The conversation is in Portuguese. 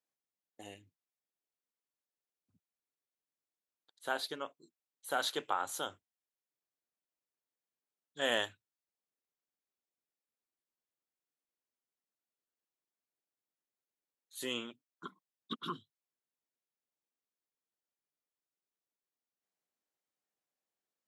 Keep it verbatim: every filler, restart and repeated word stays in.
É. Você acha que não você acha que passa? É. Sim.